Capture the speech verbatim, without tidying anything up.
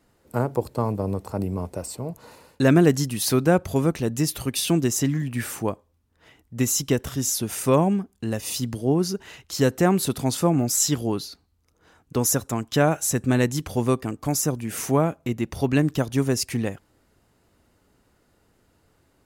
important dans notre alimentation. La maladie du soda provoque la destruction des cellules du foie. Des cicatrices se forment, la fibrose, qui à terme se transforme en cirrhose. Dans certains cas, cette maladie provoque un cancer du foie et des problèmes cardiovasculaires.